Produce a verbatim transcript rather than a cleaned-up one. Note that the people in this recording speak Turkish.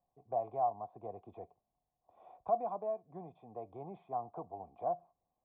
belge alması gerekecek. Tabii haber gün içinde geniş yankı bulunca